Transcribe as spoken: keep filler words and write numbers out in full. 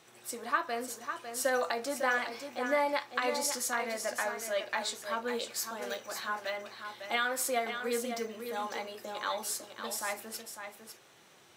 see what happens. See what happens. So I did so that, I did that, and then and I just decided I just that decided I was like, I should probably like, explain like what happened. what happened. And honestly, I and honestly, really didn't I really film didn't anything film else anything besides this. Besides this